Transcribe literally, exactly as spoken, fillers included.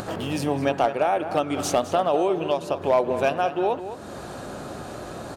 de Desenvolvimento Agrário, Camilo Santana, hoje o nosso atual governador.